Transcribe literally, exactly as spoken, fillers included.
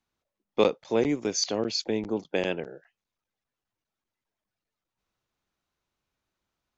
But play the Star-Spangled Banner.